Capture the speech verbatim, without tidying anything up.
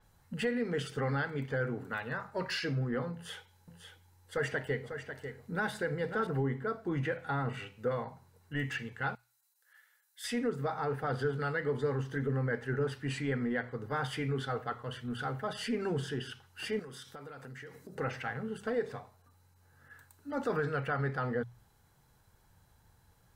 Dzielimy stronami te równania, otrzymując coś takiego. Coś takiego. Następnie ta dwójka pójdzie aż do licznika. Sinus dwa alfa ze znanego wzoru z trygonometrii rozpisujemy jako dwa sinus alfa cosinus alfa. Sinusy, sinus z kwadratem się upraszczają, zostaje to. No to wyznaczamy tangent.